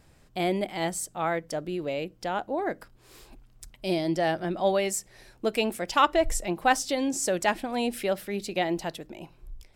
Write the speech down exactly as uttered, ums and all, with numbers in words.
N S R W A dot org. And uh, I'm always looking for topics and questions, so definitely feel free to get in touch with me.